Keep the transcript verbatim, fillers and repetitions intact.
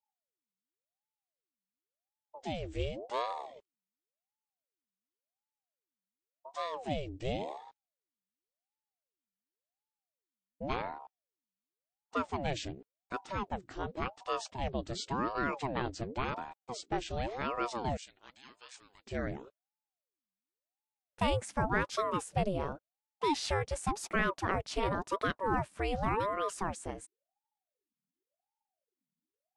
D V D D V D Now, definition. A type of compact disk able to store large amounts of data, especially high-resolution audiovisual material. Thanks for watching this video. Be sure to subscribe to our channel to get more free learning resources.